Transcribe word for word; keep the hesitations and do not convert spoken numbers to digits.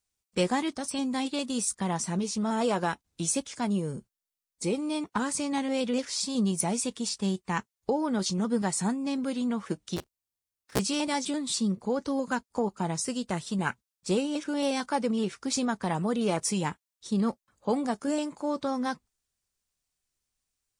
ベガルタ仙台レディスから鮫島彩が移籍加入。前年アーセナル エルエフシー に在籍していた大野忍がさんねんぶりの復帰。藤枝順心高等学校から杉田ひな、ジェイエフエー アカデミー福島から森谷津也、日野本学園高等学校。